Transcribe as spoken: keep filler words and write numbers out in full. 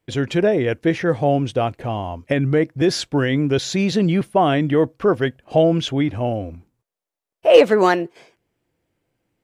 today at fisher homes dot com and make this spring the season you find your perfect home sweet home. Hey everyone.